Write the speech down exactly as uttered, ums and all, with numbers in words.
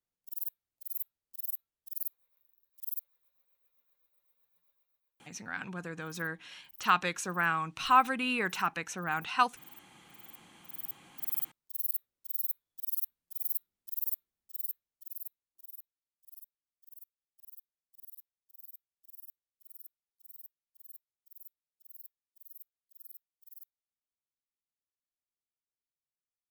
around, whether those are topics around poverty or topics around health.